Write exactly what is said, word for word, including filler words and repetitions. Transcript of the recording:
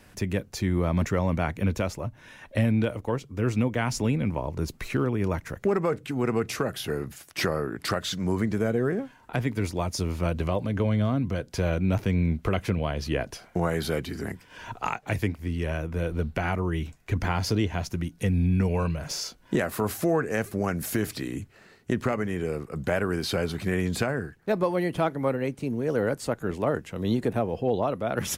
to get to uh, Montreal and back in a Tesla. And, uh, of course, there's no gasoline involved. It's purely electric. What about what about trucks? Are tr- trucks moving to that area? I think there's lots of uh, development going on, but uh, nothing production-wise yet. Why is that, do you think? I, I think the, uh, the the battery capacity has to be enormous. Yeah, for a Ford F one fifty, you'd probably need a, a battery the size of a Canadian Tire. Yeah, but when you're talking about an eighteen-wheeler, that sucker's large. I mean, you could have a whole lot of batteries